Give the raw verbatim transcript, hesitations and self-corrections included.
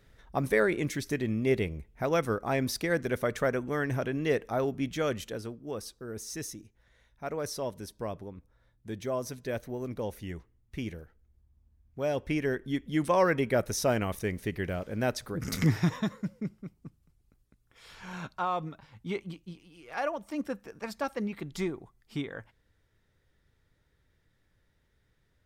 I'm very interested in knitting. However, I am scared that if I try to learn how to knit, I will be judged as a wuss or a sissy. How do I solve this problem? The jaws of death will engulf you. Peter. Well, Peter, you, you've already got the sign-off thing figured out, and that's great. um, you, you, you, I don't think that th- there's nothing you could do here.